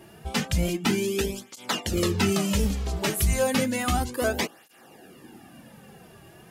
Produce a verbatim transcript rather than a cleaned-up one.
Baby, baby, mwenzio nimewaka.